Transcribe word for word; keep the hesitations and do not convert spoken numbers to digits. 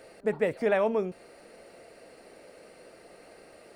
เบ็ดเบ็ดคืออะไรวะมึง